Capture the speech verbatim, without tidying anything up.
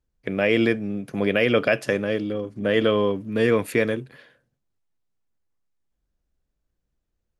Que nadie le, como que nadie lo cacha y nadie lo, nadie lo, nadie confía en él.